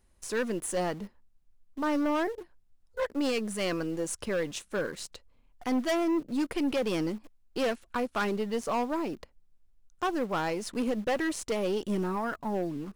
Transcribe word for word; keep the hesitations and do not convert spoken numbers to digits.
The servant said, "My lord, let me examine this carriage first, and then you can get in if I find it is all right. Otherwise we had better stay in our own."